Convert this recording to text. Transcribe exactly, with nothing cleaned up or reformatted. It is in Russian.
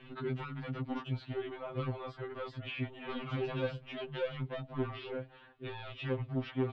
Это пушкинские времена, да, у нас когда освещение началось чуть даже попозже, чем Пушкин.